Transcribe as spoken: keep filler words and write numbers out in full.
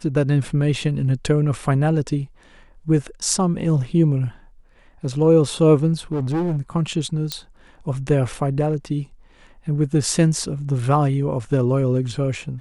that information in a tone of finality with some ill humor, as loyal servants will do in the consciousness of their fidelity and with the sense of the value of their loyal exertion.